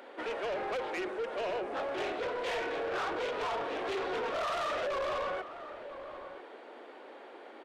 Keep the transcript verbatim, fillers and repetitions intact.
Пойдем, большим путем. Навстречу всем, нам идем, идем.